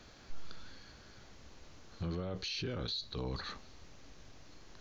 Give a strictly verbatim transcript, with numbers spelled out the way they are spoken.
вообще астор